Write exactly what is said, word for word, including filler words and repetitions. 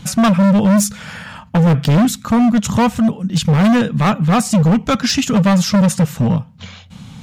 Mal haben wir uns auf der Gamescom getroffen und ich meine, war, war es die Goldberg-Geschichte oder war es schon was davor?